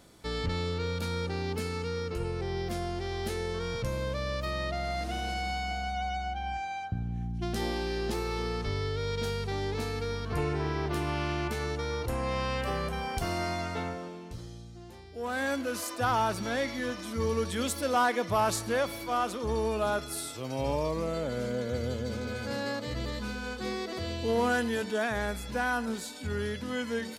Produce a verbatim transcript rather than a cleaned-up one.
When the stars make you drool, just like a pasta fazool, amore. When you dance down the street with a